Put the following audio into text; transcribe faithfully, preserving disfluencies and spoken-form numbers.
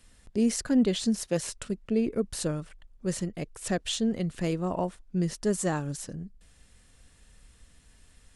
These conditions were strictly observed, with an exception in favor of Mister Sarrazin.